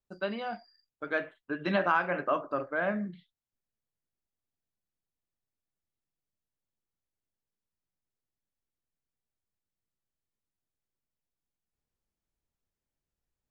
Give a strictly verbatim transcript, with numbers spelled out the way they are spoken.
تانية، فكانت الدنيا اتعجنت اكتر، فاهم.